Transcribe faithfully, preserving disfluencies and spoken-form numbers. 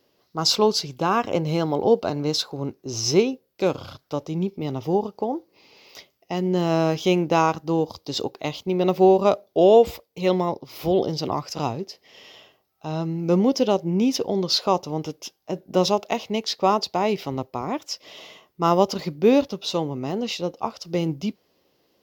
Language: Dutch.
maar sloot zich daarin helemaal op en wist gewoon zeker dat hij niet meer naar voren kon. En uh, ging daardoor dus ook echt niet meer naar voren of helemaal vol in zijn achteruit. Um, we moeten dat niet onderschatten, want het, het, daar zat echt niks kwaads bij van dat paard. Maar wat er gebeurt op zo'n moment, als je dat achterbeen diep